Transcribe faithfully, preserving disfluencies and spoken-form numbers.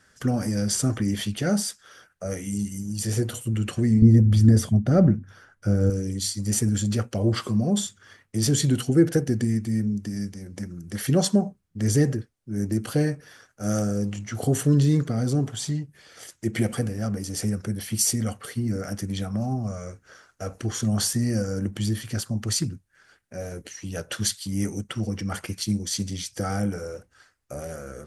plan est, euh, simple et efficace. Euh, ils, ils essaient de, de trouver une idée de business rentable. Euh, ils, ils essaient de se dire par où je commence. Ils essaient aussi de trouver peut-être des, des, des, des- des- des- des financements, des aides, euh, des prêts, euh, du, du crowdfunding par exemple aussi. Et puis après, d'ailleurs, bah, ils essayent un peu de fixer leur prix euh, intelligemment euh, euh, pour se lancer euh, le plus efficacement possible. Euh, puis il y a tout ce qui est autour du marketing aussi digital. euh, euh,